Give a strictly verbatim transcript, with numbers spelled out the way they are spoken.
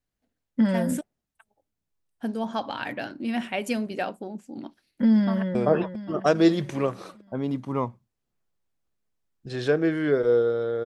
甘肃嗯很多好玩的，因为海景比较丰富嘛。然后还Euh, Ah,嗯嗯 Amélie Poulain. Amélie Poulain. J'ai jamais vu. euh,